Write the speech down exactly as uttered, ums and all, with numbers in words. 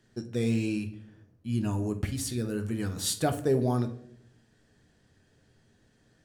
They, you know, would piece together a video on the stuff they wanted